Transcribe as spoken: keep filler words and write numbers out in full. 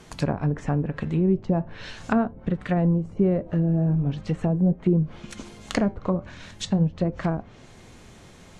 doktora Aleksandra Kadijevića, a pred kraj emisije e, možete saznati kratko šta nas čeka